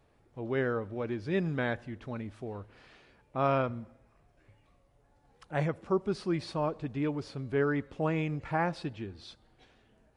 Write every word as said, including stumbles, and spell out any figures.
aware of what is in Matthew twenty-four. Um, I have purposely sought to deal with some very plain passages